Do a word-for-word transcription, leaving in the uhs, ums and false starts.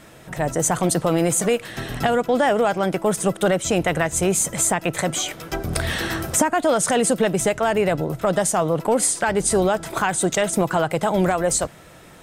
კრაძე სახელმწიფო მინისტრი ევროპულ და ევროატლანტიკურ სტრუქტურებში ინტეგრაციის საკითხებში. საქართველოს ხელისუფლების დეკლარირებულ პროდასავლურ კურსს ტრადიციულად მხარს უჭერს მოქალაქეთა უმრავლესობა.